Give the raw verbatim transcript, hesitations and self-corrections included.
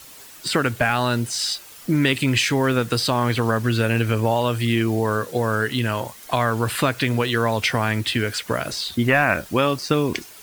sort of balance making sure that the songs are representative of all of you, or, or, you know, are reflecting what you're all trying to express? Yeah, well, so